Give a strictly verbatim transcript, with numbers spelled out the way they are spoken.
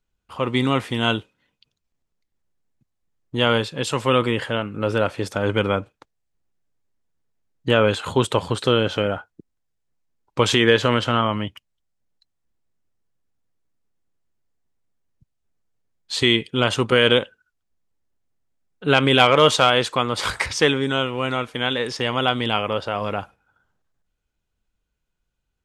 Mejor vino al final. Ya ves, eso fue lo que dijeron los de la fiesta, es verdad. Ya ves, justo, justo eso era. Pues sí, de eso me sonaba a mí. Sí, la super... La milagrosa es cuando sacas el vino bueno al final, eh, se llama la milagrosa ahora.